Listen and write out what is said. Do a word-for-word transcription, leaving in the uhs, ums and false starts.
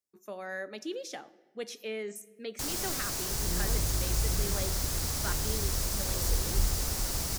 for my T V show, which is makes me so happy because it's basically like Buffy meets Killing Eve.